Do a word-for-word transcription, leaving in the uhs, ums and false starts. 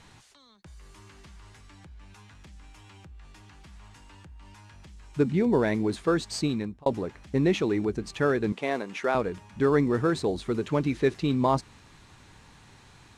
The boomerang was first seen in public, initially with its turret and cannon shrouded, during rehearsals for the twenty fifteen Moscow